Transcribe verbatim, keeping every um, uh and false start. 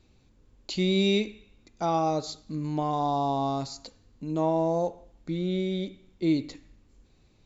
Tears must not be it.